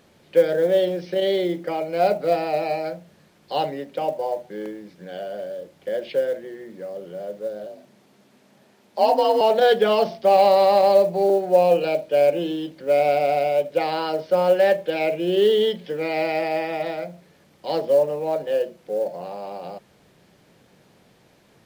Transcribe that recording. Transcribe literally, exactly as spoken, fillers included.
törvényszéken neve, amit abba főznek, keserű a leve. Abba van egy asztal, búval leterítve, gyászal leterítve, azon van egy pohár.